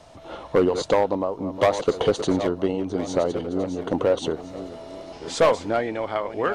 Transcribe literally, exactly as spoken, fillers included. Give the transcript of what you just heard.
or you'll stall them out and bust the pistons or vanes inside of you in your compressor. So, now you know how it works.